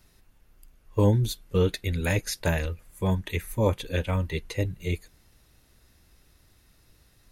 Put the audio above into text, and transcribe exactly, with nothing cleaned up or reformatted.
Homes built in like style formed a fort around a ten acre.